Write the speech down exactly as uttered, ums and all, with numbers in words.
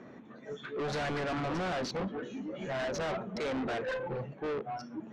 uzanyura mu mazi ntazagutembana. Nuko